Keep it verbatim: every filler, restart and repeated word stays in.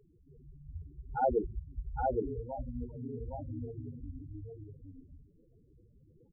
عادل عادل